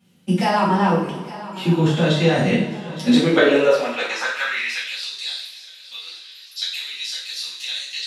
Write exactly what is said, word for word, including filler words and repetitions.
ऐकायला आम्हाला आवडेल. ही गोष्ट अशी आहे म्हणजे मी पहिल्यांदाच म्हटलं की सख्या बहिणी सख्या चौथी आहे. सख्या बहिणी सख्या चौथी आहे